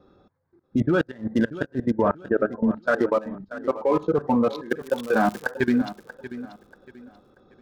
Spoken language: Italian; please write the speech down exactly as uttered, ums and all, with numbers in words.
I due agenti lasciati di guardia dal commissario Valenti lo accolsero con la segreta speranza che venisse